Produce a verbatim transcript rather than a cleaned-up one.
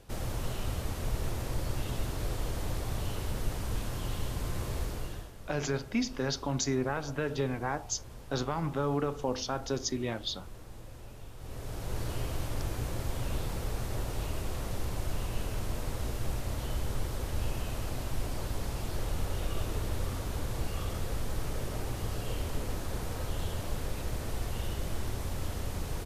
Els artistes considerats degenerats es van veure forçats a exiliar-se.